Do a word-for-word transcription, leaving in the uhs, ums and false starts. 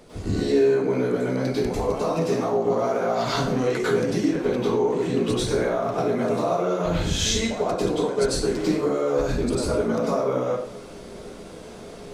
E un eveniment important, inaugurarea noii clădiri pentru industria alimentară și poate într-o perspectivă industria alimentară